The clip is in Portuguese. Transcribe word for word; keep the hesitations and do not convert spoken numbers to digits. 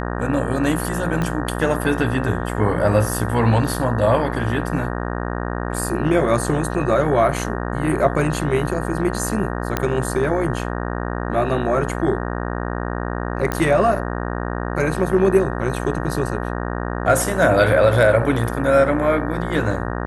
Eu, não, eu nem fiquei sabendo, tipo, o que que ela fez da vida. Tipo, ela se formou no Sinodal, eu acredito, né? Sim, meu, ela se formou no estudar, eu acho, e aparentemente ela fez medicina, só que eu não sei aonde. Mas ela namora, tipo. É que ela parece uma supermodelo, parece tipo outra pessoa, sabe? Ah, sim, né? Ela, ela já era bonita quando ela era uma guria, né?